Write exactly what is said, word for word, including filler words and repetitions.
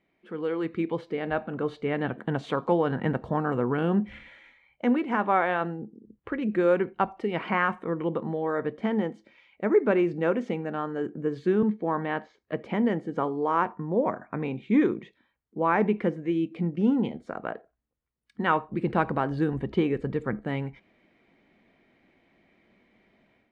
where literally people stand up and go stand in a, in a circle in, in the corner of the room. And we'd have our um, pretty good, up to a half or a little bit more of attendance. Everybody's noticing that on the, the Zoom formats, attendance is a lot more. I mean, huge. Why? Because of the convenience of it. Now, we can talk about Zoom fatigue. It's a different thing.